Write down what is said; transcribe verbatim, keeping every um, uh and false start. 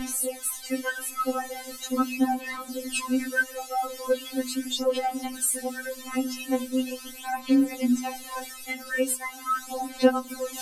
Six to nine, twenty thousand, twenty for two children and a silver nineteen and we have been written ten and race nine double